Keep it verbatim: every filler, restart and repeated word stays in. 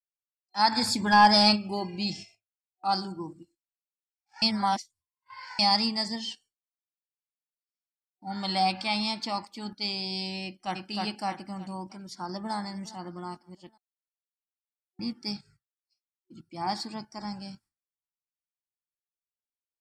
आज ਅਸੀਂ बना रहे हैं गोभी, आलू गोभी। प्यारी नज़र वो मैं लैके आई हाँ चौक चो ते कट ये कट के धो के मसाले बनाने मसाले बना के फिर ते फिर प्याज रख करांगे।